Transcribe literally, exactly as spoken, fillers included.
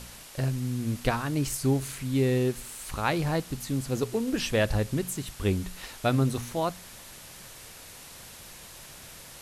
ähm, gar nicht so viel Freiheit bzw. Unbeschwertheit mit sich bringt, weil man sofort